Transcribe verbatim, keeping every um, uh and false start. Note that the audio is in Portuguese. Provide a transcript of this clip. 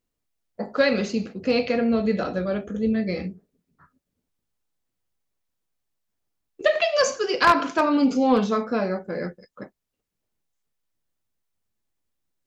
Ok, mas tipo, quem é que era menor de idade? Agora perdi-me again. Então porquê que não se podia? Ah, porque estava muito longe. Ok, ok, ok, ok.